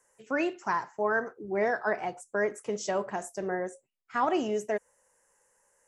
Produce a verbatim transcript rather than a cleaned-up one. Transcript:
free platform where our experts can show customers how to use their